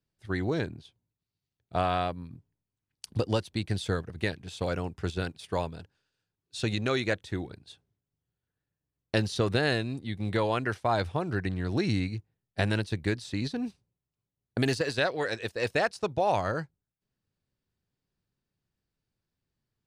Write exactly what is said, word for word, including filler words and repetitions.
three wins. Um, but let's be conservative, again, just so I don't present straw men. So you know you got two wins. And so then you can go under five hundred in your league, and then it's a good season? I mean, is, is that where, if, if that's the bar,